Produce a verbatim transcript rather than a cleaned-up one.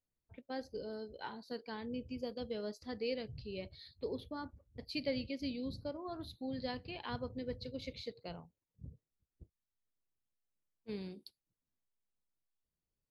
आपके पास अ, आ- सरकार ने इतनी ज्यादा व्यवस्था दे रखी है, तो उसको आप अच्छी तरीके से यूज करो और स्कूल जाके आप अपने बच्चे को शिक्षित कराओ। हम्म।